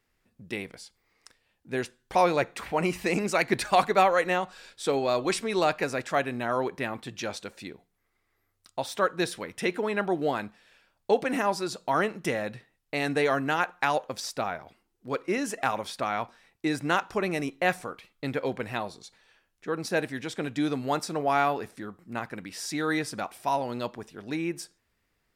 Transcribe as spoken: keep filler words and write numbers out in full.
Davis. There's probably like twenty things I could talk about right now, so uh, wish me luck as I try to narrow it down to just a few. I'll start this way. Takeaway number one, open houses aren't dead and they are not out of style. What is out of style is not putting any effort into open houses. Jordan said if you're just going to do them once in a while, if you're not going to be serious about following up with your leads,